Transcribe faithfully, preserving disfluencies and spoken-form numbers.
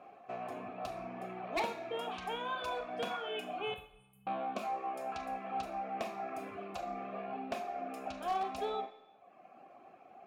What the hell am I doing here? I don't